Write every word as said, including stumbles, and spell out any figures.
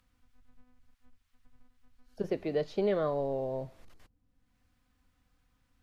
Tu sei più da cinema o...